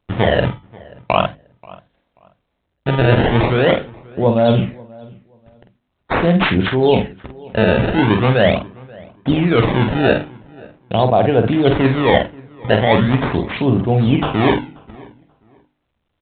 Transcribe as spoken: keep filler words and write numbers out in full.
我们先取出呃句子中的第一个数字，然后把这个第一个数字再在语数数字中移除，